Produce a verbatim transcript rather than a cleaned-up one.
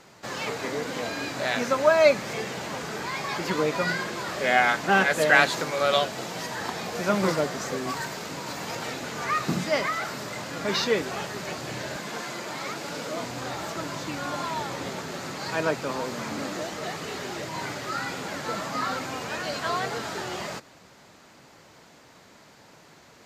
Yeah. He's awake! Did you wake him? Yeah, ah, I scratched him a little. He's almost back to sleep. Sit. Hey, shit. So cute. I like the whole one.